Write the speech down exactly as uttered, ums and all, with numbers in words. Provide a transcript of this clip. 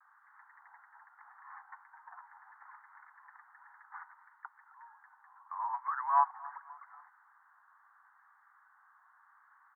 Oh, very well.